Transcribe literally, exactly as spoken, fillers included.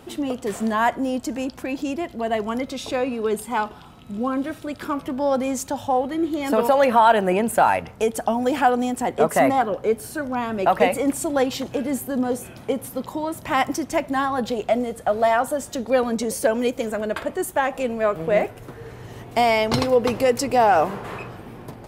Meat does not need to be preheated. What I wanted to show you is how wonderfully comfortable it is to hold and handle. So it's only hot on the inside? It's only hot on the inside. It's okay. metal, it's ceramic, okay. it's insulation. It is the most, it's the coolest patented technology, and it allows us to grill and do so many things. I'm gonna put this back in real mm-hmm. quick, and we will be good to go.